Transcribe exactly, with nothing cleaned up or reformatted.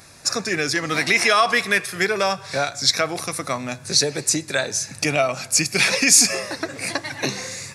Es kommt rein, es ist immer noch der gleiche Abend, nicht verwirren lassen. Ja. Es ist keine Woche vergangen. Das ist eben Zeitreise. Genau, Zeitreise.